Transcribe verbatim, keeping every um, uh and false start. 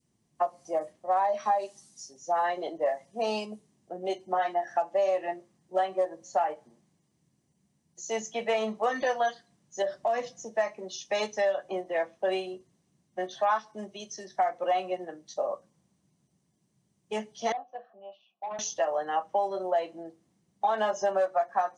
hab der Freiheit zu sein in der Heim und mit meinen Chaveren längere Zeiten. Es ist gewesen wunderlich, sich aufzuwecken später in der Früh und trachten, wie zu verbringen am Tag. Ihr könnt sich nicht vorstellen, ein volles Leben ohne Sommervakanz